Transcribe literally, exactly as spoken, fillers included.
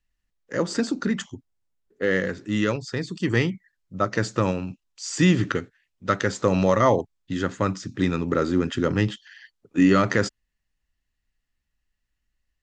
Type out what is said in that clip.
É o senso crítico. É, e é um senso que vem da questão cívica, da questão moral, que já foi uma disciplina no Brasil antigamente, e é uma questão